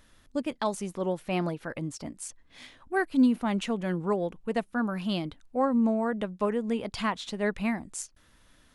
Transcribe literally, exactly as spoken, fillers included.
Look at Elsie's little family, for instance. Where can you find children ruled with a firmer hand or more devotedly attached to their parents?